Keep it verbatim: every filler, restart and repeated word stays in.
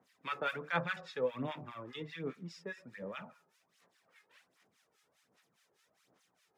また、ルカはち章のにじゅういち節では、